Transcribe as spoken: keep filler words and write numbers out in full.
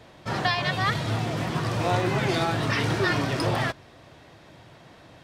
ใดนะคะ